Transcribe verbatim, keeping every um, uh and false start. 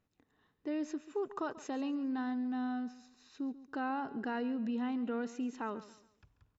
there is a food court selling Nanakusa Gayu behind Dorsey's house